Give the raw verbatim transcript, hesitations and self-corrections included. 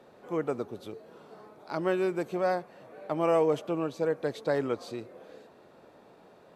को एटा देखुछु आमे जे देखिबा हमर वेस्टर्न ओडिसा रे टेक्सटाइल अछि